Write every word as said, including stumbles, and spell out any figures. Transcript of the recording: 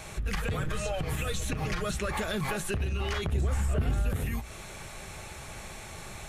Flights to the west like I invested in the Lakers.